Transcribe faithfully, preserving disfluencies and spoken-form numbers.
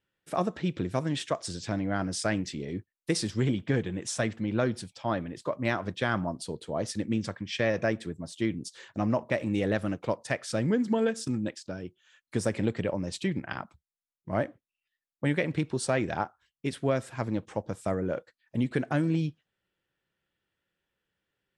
if other people, if other instructors are turning around and saying to you, this is really good and it's saved me loads of time and it's got me out of a jam once or twice, and it means I can share data with my students and I'm not getting the eleven o'clock text saying, when's my lesson the next day? Because they can look at it on their student app, right? When you're getting people say that, it's worth having a proper thorough look. And you can only